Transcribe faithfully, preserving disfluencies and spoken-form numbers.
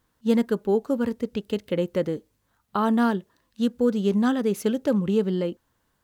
எனக்கு போக்குவரத்து டிக்கெட் கிடைத்தது, ஆனால் இப்போது என்னால் அதை செலுத்த முடியவில்லை.